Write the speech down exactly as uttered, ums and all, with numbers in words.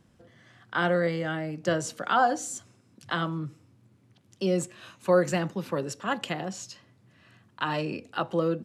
Otter A I does for us um, is, for example, for this podcast, I upload